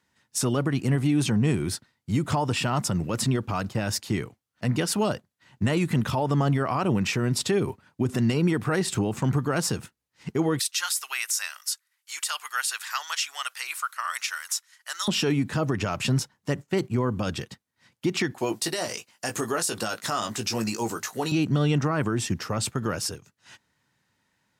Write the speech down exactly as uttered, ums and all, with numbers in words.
Celebrity interviews or news, you call the shots on what's in your podcast queue. And guess what? Now you can call them on your auto insurance too with the Name Your Price tool from Progressive. It works just the way it sounds. You tell Progressive how much you want to pay for car insurance, and they'll show you coverage options that fit your budget. Get your quote today at Progressive dot com to join the over twenty-eight million drivers who trust Progressive.